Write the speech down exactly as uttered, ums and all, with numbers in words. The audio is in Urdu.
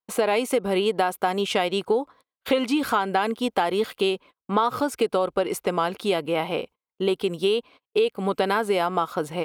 سرائی سے بھری داستانی شاعری کو خلجی خاندان کی تاریخ کے ماخذ کے طور پر استعمال کیا گیا ہے لیکن یہ ایک متنازعہ ماخذ ہے۔